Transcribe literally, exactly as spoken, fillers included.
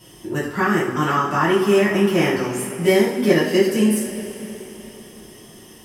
with Prime on all body care and candles. Then get a fifteen